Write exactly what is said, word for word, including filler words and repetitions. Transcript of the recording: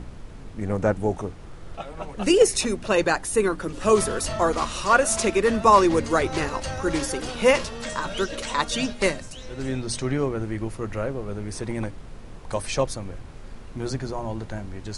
You know, that vocal. These two playback singer-composers are the hottest ticket in Bollywood right now, producing hit after catchy hit. Whether we're in the studio, whether we go for a drive, or whether we're sitting in a coffee shop somewhere, music is on all the time. We just